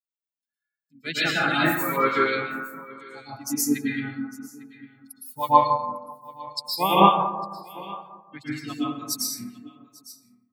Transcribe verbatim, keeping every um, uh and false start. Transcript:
In welcher Reihenfolge diese Dinge vorkommen. Zuvor möchte ich noch anders sehen.